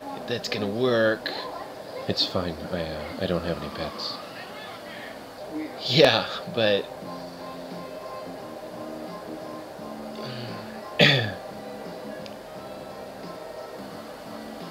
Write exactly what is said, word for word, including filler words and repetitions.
if that's gonna work. It's fine. I uh, I don't have any pets. Yeah, but